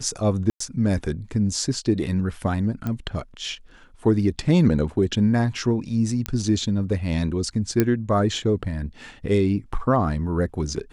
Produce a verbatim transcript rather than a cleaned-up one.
of this method consisted in refinement of touch, for the attainment of which a natural, easy position of the hand was considered by Chopin a prime requisite.